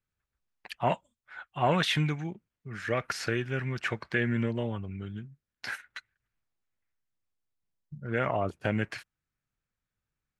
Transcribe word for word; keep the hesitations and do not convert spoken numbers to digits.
A- Ama şimdi bu rock sayılır mı çok da emin olamadım böyle. Ve alternatif.